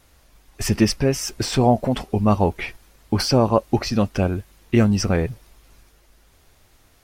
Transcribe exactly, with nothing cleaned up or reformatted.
Cette espèce se rencontre au Maroc, au Sahara occidental et en Israël.